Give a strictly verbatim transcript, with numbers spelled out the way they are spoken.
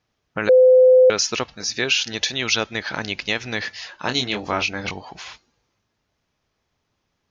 Lecz roztropny zwierz nie czynił żadnych ani gniewnych, ani nieuważnych ruchów.